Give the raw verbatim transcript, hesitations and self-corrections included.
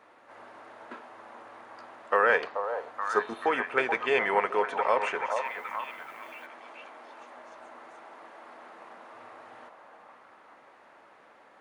Alright, so before you play the game, you want to go to the options.